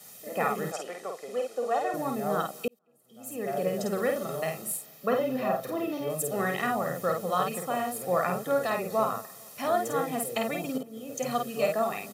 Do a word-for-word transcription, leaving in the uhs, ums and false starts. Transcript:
workout routine. With the weather warming up, it's easier to get into the rhythm of things. Whether you have twenty minutes or an hour for a Pilates class or outdoor guided walk, Peloton has everything you need to help you get going.